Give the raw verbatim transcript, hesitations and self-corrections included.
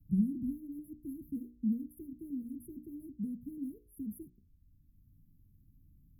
भीड़ भाड़ वाला कैफे लोग सबके लाइट से चलत देखे में सबसे